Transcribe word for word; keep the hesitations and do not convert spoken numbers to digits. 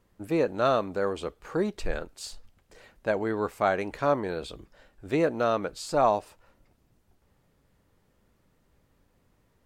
In Vietnam, there was a pretense that we were fighting communism. Vietnam itself